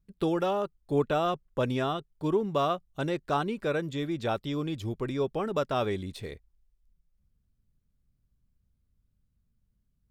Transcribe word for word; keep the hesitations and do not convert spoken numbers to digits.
તોડા, quota, Paniya, Kurumba અને કાની કરન જેવી જાતિઓની ઝૂંપડીઓ પણ બતાવેલી છે.